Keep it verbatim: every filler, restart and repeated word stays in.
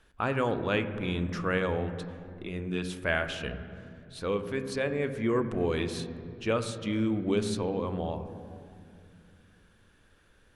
I don't like being trailed in this fashion. So if it's any of your boys, just you whistle them off.